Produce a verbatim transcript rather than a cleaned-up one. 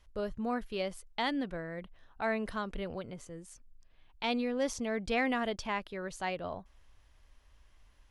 Both Morpheus and the bird are incompetent witnesses, and your listener dare not attack your recital.